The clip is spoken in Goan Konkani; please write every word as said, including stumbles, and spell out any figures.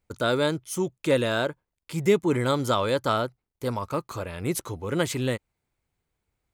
परताव्यांत चूक केल्यार कितें परिणाम जावं येतात तें म्हाका खऱ्यांनीच खबर नाशिल्लें.